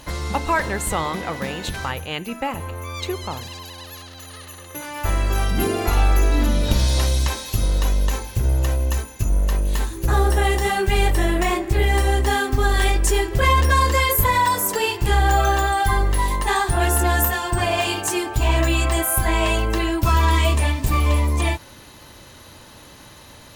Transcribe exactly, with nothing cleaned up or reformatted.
A partner song arranged by Andy Beck, two-part. Over the river and through the wood to grandmother's house we go. The horse knows the way to carry the sleigh through wide and drifted.